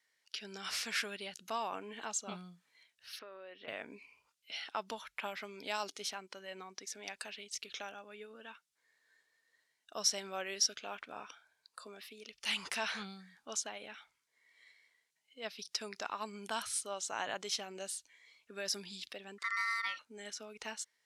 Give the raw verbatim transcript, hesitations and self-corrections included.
kunna försörja ett barn. Alltså, mm. för eh, abort har som, jag alltid känt att det är någonting som jag kanske inte skulle klara av att göra. Och sen var det ju såklart, vad kommer Filip tänka mm. och säga. Jag fick tungt att andas och så här, det kändes, jag började som hyperventilera när jag såg test.